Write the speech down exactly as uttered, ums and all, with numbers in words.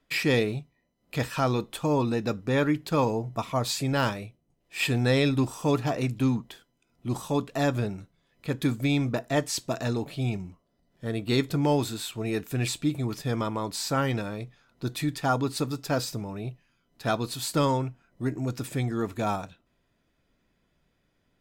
משה ככלותו לדבר איתו בהר סיני, שני לוחות העדות, לוחות אבן, כתובים באצבע אלוהים. And he gave to Moses, when he had finished speaking with him on Mount Sinai, the two tablets of the testimony, tablets of stone, written with the finger of God.